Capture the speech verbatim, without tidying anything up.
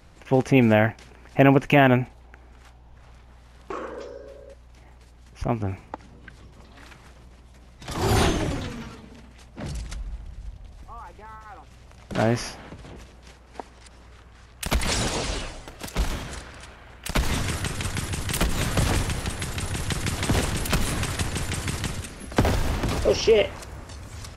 Full team there. Hit him with the cannon. Something. Oh, I got him. Nice. Oh shit.